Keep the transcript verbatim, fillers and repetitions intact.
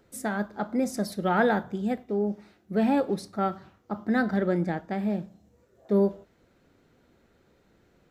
साथ अपने ससुराल आती है तो वह उसका अपना घर बन जाता है। तो